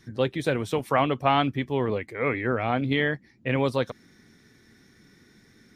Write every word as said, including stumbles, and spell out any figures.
like you said, it was so frowned upon. People were like, oh, you're on here. And it was like